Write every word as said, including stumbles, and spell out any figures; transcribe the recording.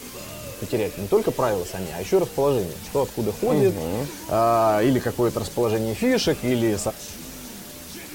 потерять не только правила сами, а еще расположение, что откуда ходит, угу. а, или какое-то расположение фишек, или